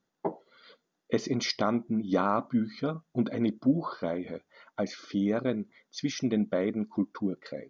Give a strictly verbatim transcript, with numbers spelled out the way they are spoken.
Es entstanden Jahrbücher und eine Buchreihe als Fähren zwischen den beiden Kulturkreisen.